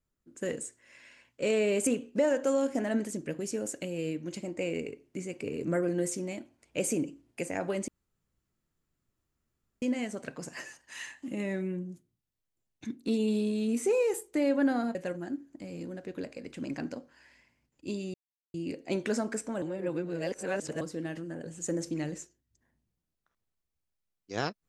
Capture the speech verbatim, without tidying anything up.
Entonces, eh, sí, veo de todo generalmente sin prejuicios. Eh, mucha gente dice que Marvel no es cine. Es cine. Que sea buen cine es otra cosa. Em, y sí, este, bueno, Spider-Man, eh, una película que de hecho me encantó. Y, y- e incluso aunque es como muy, muy, muy, muy, se va a emocionar una de las escenas finales. ¿Ya?